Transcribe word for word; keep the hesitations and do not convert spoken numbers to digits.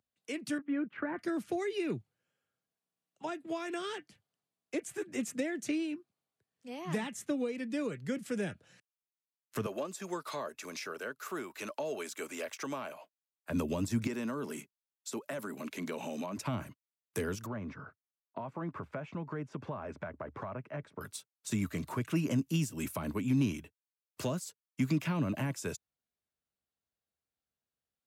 interview tracker for you. Like, why not? It's the it's their team. Yeah. That's the way to do it. Good for them. For the ones who work hard to ensure their crew can always go the extra mile, and the ones who get in early so everyone can go home on time, there's Grainger, offering professional-grade supplies backed by product experts so you can quickly and easily find what you need. Plus, you can count on access